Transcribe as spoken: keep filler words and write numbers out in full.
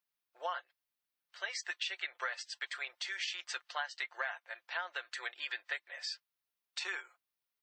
one. Place the chicken breasts between two sheets of plastic wrap and pound them to an even thickness. two.